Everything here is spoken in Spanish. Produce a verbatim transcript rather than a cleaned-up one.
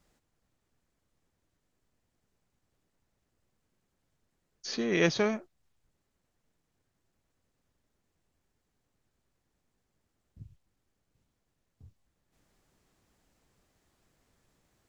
Sí, eso es.